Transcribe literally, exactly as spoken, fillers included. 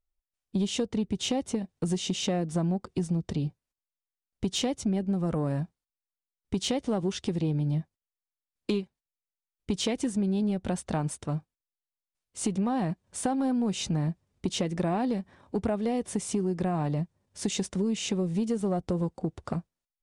Еще три печати защищают замок изнутри. Печать медного роя. Печать ловушки времени. И печать изменения пространства. Седьмая, самая мощная, печать Грааля, управляется силой Грааля, существующего в виде золотого кубка.